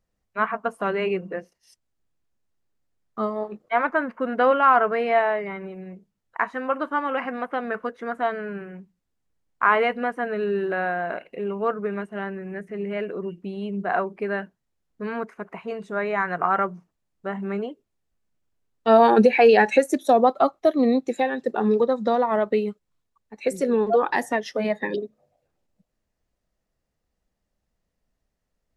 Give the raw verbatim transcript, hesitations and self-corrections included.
انا حابه السعوديه جدا. اه. يعني مثلا تكون دوله عربيه يعني، عشان برضه فاهمه الواحد مثلا ما ياخدش مثلا عادات مثلا ال- الغرب، مثلا الناس اللي هي الاوروبيين بقى وكده، هم متفتحين شويه عن العرب، فاهماني؟ اه دي حقيقة، هتحسي بصعوبات اكتر من ان انت فعلا تبقى موجودة في دولة عربية. هتحسي الموضوع اسهل شوية فعلا.